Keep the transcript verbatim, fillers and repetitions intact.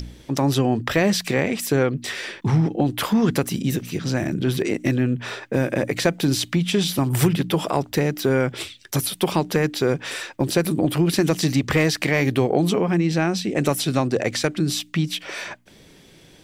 dan zo'n prijs krijgt, uh, hoe ontroerd dat die iedere keer zijn. Dus in hun uh, acceptance speeches, dan voel je toch altijd uh, dat ze toch altijd uh, ontzettend ontroerd zijn dat ze die prijs krijgen door onze organisatie en dat ze dan de acceptance speech